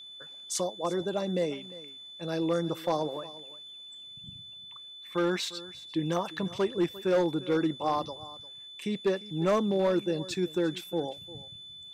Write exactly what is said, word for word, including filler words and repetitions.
salt water that I made, and I learned the following. First, do not completely fill the dirty bottle. Keep it no more than two-thirds full.